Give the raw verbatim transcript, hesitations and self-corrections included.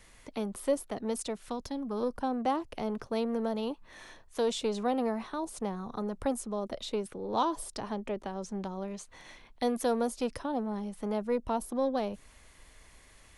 insists that Mister Fulton will come back and claim the money. So she's running her house now on the principle that she's lost one hundred thousand dollars and so must economize in every possible way.